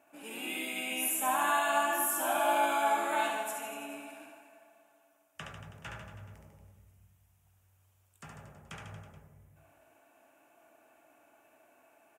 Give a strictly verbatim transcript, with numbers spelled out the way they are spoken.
Peace and serenity.